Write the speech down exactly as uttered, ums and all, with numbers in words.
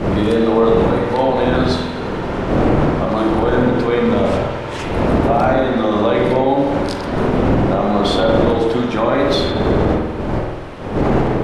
Get into where the lake bone is. I'm going to go in between the thigh and the leg bone. I'm going to set those two joints.